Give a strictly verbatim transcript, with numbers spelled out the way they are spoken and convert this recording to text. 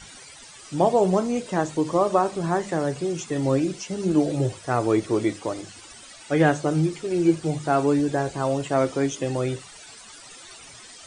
ما به عنوان یک کسب و کار باید تو هر شبکه اجتماعی چه نوع محتوایی تولید کنیم؟ آیا اصلا میتونیم یک محتوایی رو در تمام شبکه‌های اجتماعی